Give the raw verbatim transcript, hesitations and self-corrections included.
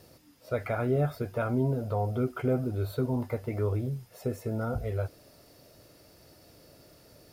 Sa carrière se termine dans deux clubs de seconde catégorie, Cesena et Lazio.